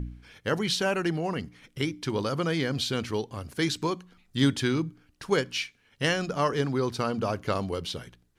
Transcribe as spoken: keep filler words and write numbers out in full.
Every Saturday morning, eight to eleven a.m. Central on Facebook, YouTube, Twitch, and our in wheel time dot com website.